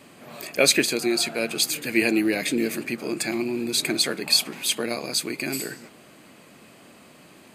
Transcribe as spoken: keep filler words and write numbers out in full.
I was curious, I think it's too bad. Just have you had any reaction to it from people in town when this kind of started to spread out last weekend? Or